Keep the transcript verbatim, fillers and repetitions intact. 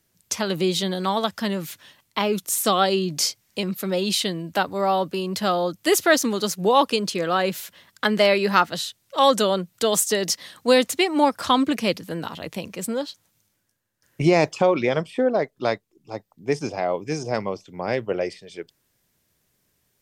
television and all that kind of outside information that we're all being told. This person will just walk into your life and there you have it. All done, dusted. Where it's a bit more complicated than that, I think, isn't it? Yeah, totally. And I'm sure like like like this is how this is how most of my relationships